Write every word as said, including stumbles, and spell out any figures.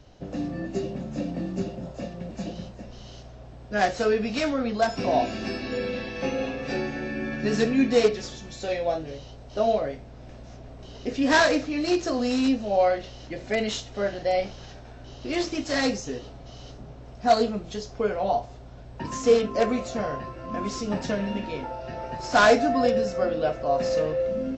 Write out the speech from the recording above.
Alright, so we begin where we left off. There's a new day, just so you're wondering. Don't worry. If you have, if you need to leave or you're finished for the day, you just need to exit. Hell, even just put it off. It's saved every turn, every single turn in the game. So I do believe this is where we left off, so